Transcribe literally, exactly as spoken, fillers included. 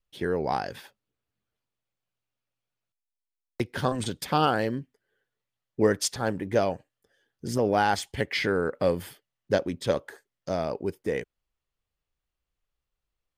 here alive. It comes a time where it's time to go. This is the last picture of that we took uh, with Dave.